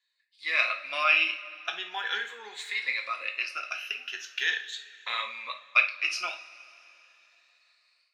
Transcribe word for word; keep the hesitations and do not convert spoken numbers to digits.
Yeah, my, I mean, my overall feeling about it is that I think it's good. Um, I, it's not